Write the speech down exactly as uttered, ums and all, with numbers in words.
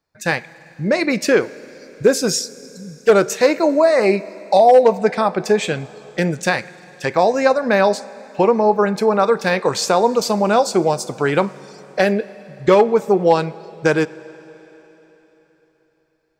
tank. Maybe two. This is going to take away all of the competition in the tank. Take all the other males, put them over into another tank or sell them to someone else who wants to breed them, and go with the one that it